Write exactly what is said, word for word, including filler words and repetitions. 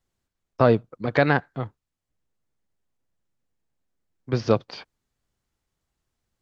طيب مكانها اه. بالظبط.